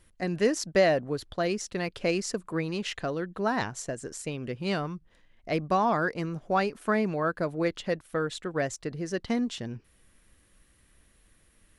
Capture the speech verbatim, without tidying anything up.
and this bed was placed in a case of greenish-colored glass, as it seemed to him, a bar in the white framework of which had first arrested his attention.